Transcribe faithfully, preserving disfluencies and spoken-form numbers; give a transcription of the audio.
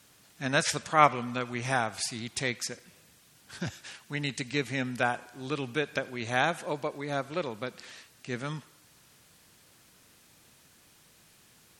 And that's the problem that we have. See, he takes it. We need to give him that little bit that we have. Oh, but we have little. But give him